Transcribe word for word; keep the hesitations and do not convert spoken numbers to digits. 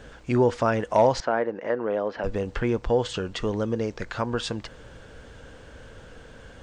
You will find all side and end rails have been pre-upholstered to eliminate the cumbersome